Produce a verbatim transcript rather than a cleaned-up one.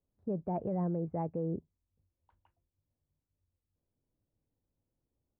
tsakiyar da'ira mai zagaye.